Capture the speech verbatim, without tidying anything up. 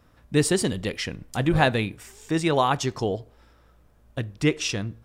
this isn't addiction. I do have a physiological addiction